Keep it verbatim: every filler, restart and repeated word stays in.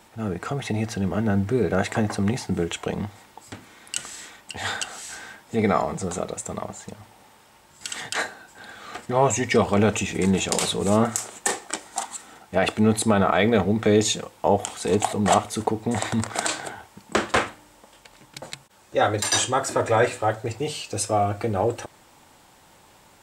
Ja, wie komme ich denn hier zu dem anderen Bild? Ah, ich kann jetzt zum nächsten Bild springen. Ja, genau, und so sah das dann aus hier. Ja, sieht ja relativ ähnlich aus, oder? Ja, ich benutze meine eigene Homepage auch selbst, um nachzugucken. Ja, mit Geschmacksvergleich fragt mich nicht. Das war genau